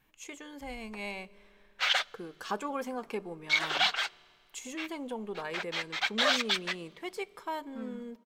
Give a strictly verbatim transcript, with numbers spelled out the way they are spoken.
취준생의 그 가족을 생각해 보면 취준생 정도 나이 되면 부모님이 퇴직한 음.